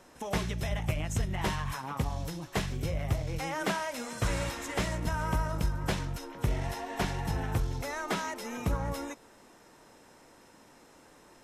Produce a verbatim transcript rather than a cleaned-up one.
For you better answer now. Yeah. Am I original? Yeah. Am I the only?